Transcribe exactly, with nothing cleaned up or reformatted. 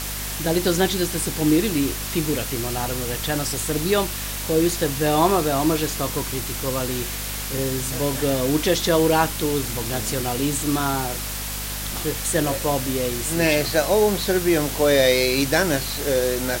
Da li to znači da ste se pomirili, figurativno naravno rečeno, sa Srbijom, koju ste veoma, veoma žestoko kritikovali zbog učešća u ratu, zbog nacionalizma, ksenofobije i slično? Ne, sa ovom Srbijom koja je i danas na